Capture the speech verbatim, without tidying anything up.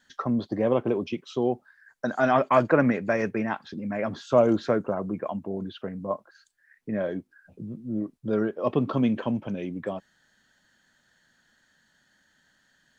comes together like a little jigsaw. And, and I, I've got to admit, they have been absolutely amazing. I'm so, so glad we got on board with Screambox. You know, the, the up and coming company, we got